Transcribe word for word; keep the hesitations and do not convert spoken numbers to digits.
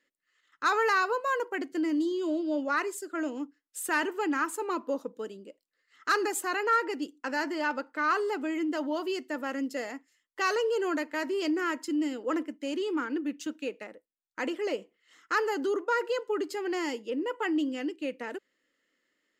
அவள அவமானப்படுத்தின நீயும் உன் வாரிசுகளும் சர்வ நாசமா போக போறீங்க. அந்த சரணாகதி, அதாவது அவ கால்ல விழுந்த ஓவியத்தை வரைஞ்ச கலைஞனோட கதை என்ன ஆச்சுன்னு உனக்கு தெரியுமான்னு பிட்சு கேட்டாரு. அடிகளே, அந்த துர்பாகியம் பிடிச்சவனை என்ன பண்ணீங்கன்னு கேட்டாரு.